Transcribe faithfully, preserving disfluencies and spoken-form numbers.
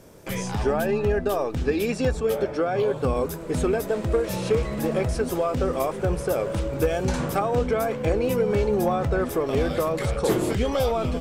Drying your dog. The easiest way to dry your dog is to let them first shake the excess water off themselves. Then, towel dry any remaining water from your dog's coat. You may want to